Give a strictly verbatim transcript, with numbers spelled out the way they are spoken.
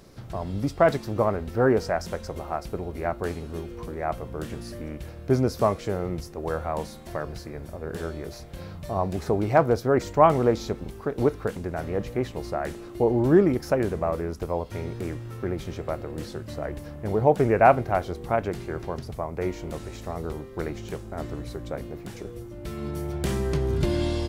Um, these projects have gone in various aspects of the hospital: the operating room, pre-op, emergency, business functions, the warehouse, pharmacy, and other areas. Um, so we have this very strong relationship with Crittenden on the educational side. What we're really excited about is developing a relationship on the research side. And we're hoping that Avantage's project here forms the foundation of a stronger relationship on the research side in the future.